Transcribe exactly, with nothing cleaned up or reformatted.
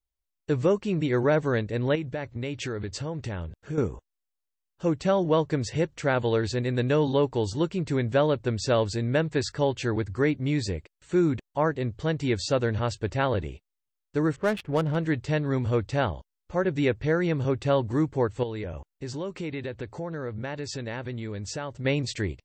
Evoking the irreverent and laid-back nature of its hometown, Hu Hotel welcomes hip travelers and in-the-know locals looking to envelop themselves in Memphis culture with great music, food, art and plenty of Southern hospitality. The refreshed one hundred ten room hotel, part of the Aparium Hotel Group portfolio, is located at the corner of Madison Avenue and South Main Street,